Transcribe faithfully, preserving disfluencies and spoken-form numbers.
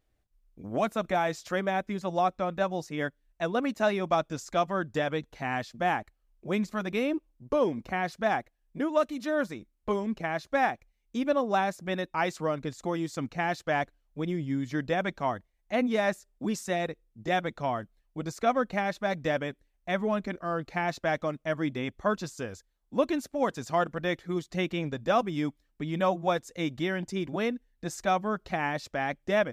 What's up, guys? Trey Matthews of Locked On Devils here, and let me tell you about Discover Debit Cash Back. Wings for the game? Boom, cash back. New lucky jersey? Boom, cash back. Even a last-minute ice run can score you some cash back when you use your debit card. And yes, we said debit card. With Discover Cashback Debit, everyone can earn cash back on everyday purchases. Look, in sports, it's hard to predict who's taking the W, but you know what's a guaranteed win? Discover Cashback Debit.